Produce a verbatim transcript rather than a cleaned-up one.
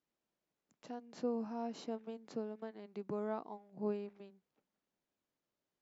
Chan Soh Ha Charmaine Solomon and Deborah Ong Hui Min